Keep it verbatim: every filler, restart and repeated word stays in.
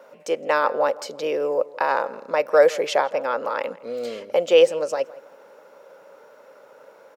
did not want to do um, my grocery shopping online. Mm. And Jason was like,